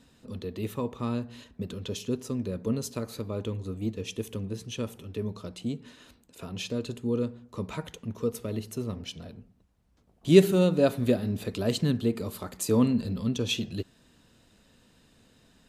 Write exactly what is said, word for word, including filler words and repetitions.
und der D V P A L mit Unterstützung der Bundestagsverwaltung sowie der Stiftung Wissenschaft und Demokratie veranstaltet wurde, kompakt und kurzweilig zusammenschneiden. Hierfür werfen wir einen vergleichenden Blick auf Fraktionen in unterschiedlichen